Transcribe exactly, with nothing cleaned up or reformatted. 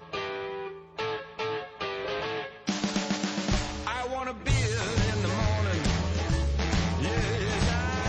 I wanna build in the morning. Yeah.